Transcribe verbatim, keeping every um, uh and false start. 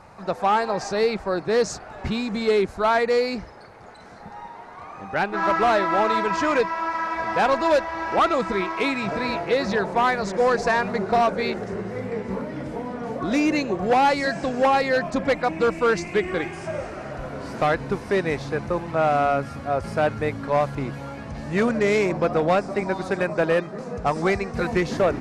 The final say for this P B A Friday. And Brandon Gablay won't even shoot it. That'll do it. one oh three eighty-three is your final score. Sandvik Coffee leading wire to wire to pick up their first victory. Start to finish, itong uh, uh, Sandvik Coffee. New name, but the one thing na gusto nilang dalhin, ang winning tradition.